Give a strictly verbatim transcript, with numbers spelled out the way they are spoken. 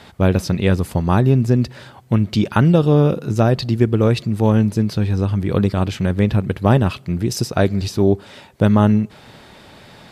weil das dann eher so Formalien sind. Und die andere Seite, die wir beleuchten wollen, sind solche Sachen, wie Olli gerade schon erwähnt hat, mit Weihnachten. Wie ist es eigentlich so, wenn man